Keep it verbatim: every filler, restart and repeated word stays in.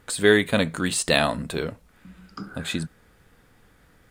very kind of greased down too. Like she's